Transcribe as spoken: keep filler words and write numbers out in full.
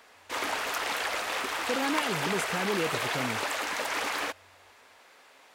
Tun ranar Alhamis Kamilu ya tafi Kano.